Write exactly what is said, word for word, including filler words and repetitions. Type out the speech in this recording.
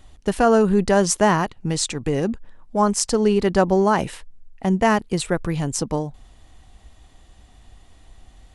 The fellow who does that, Mister Bibb, wants to lead a double life, and that is reprehensible.